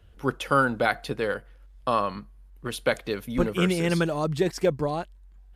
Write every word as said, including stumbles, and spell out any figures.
return back to their um respective universes. But inanimate objects get brought?